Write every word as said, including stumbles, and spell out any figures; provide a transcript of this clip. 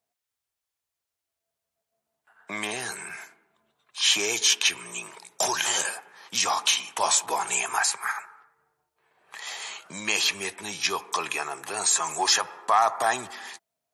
Men hech kimning quli yoki posboni emasman. Mehmetni yo'q qilganimdan so'ng o'sha papang